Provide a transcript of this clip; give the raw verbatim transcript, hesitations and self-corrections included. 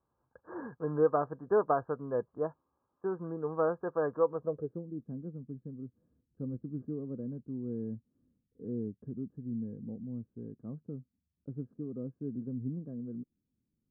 Men mere bare, fordi det var bare sådan, at ja, det var sådan min umiddelbart også derfor, jeg har gjort mig sådan nogle personlige tanker, som for eksempel, Thomas, du beskriver, hvordan at du øh, øh, kørte ud til din øh, mormors øh, gravsted, og så beskriver du også øh, lidt om hende en gang imellem.